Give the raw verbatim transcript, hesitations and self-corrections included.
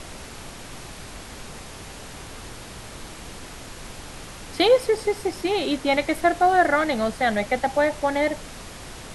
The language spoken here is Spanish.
Sí, sí, sí, sí, sí, y tiene que ser todo de running, o sea, no es que te puedes poner